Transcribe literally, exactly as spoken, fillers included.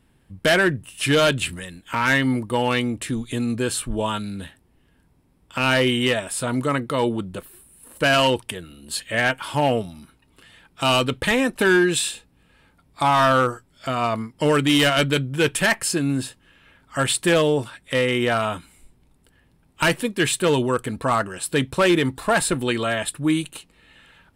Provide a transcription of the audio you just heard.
Better judgment. I'm going to, in this one, I, yes, I'm going to go with the Falcons at home. Uh, the Panthers are, um, or the, uh, the, the Texans are still a, uh, I think they're still a work in progress. They played impressively last week.